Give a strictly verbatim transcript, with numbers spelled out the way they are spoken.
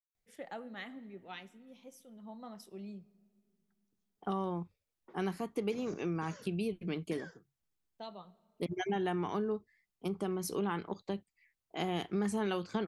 بيفرق قوي معاهم، بيبقوا عايزين يحسوا ان هم مسؤولين. اه، انا خدت بالي مع الكبير من كده. طبعا. لان انا لما اقول له انت مسؤول عن اختك، آه مثلا لو اتخانقوا